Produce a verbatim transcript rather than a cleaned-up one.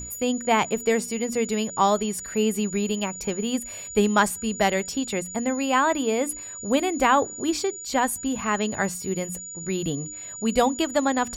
think that if their students are doing all these crazy reading activities, they must be better teachers. And the reality is, when in doubt, we should just be having our students reading. We don't give them enough